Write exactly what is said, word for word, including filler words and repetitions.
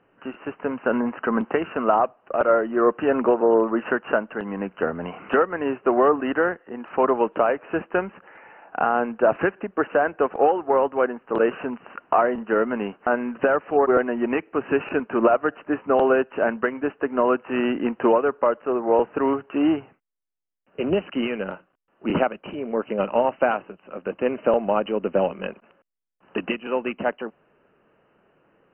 Systems and Instrumentation Lab at our European Global Research Center in Munich, Germany. Germany is the world leader in photovoltaic systems, and uh, fifty percent of all worldwide installations are in Germany. And therefore, we're in a unique position to leverage this knowledge and bring this technology into other parts of the world through G E. In Niskayuna, we have a team working on all facets of the thin film module development. The digital detector